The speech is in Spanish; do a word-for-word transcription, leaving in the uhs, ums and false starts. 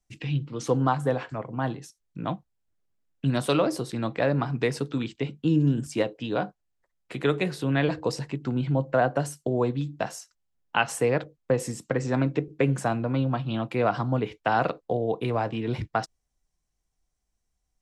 incluso más de las normales, ¿no? Y no solo eso, sino que además de eso tuviste iniciativa, que creo que es una de las cosas que tú mismo tratas o evitas hacer, precis- precisamente pensando, me imagino que vas a molestar o evadir el espacio